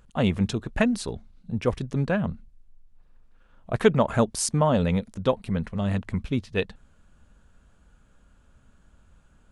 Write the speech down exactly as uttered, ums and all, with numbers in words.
I even took a pencil and jotted them down. I could not help smiling at the document when I had completed it.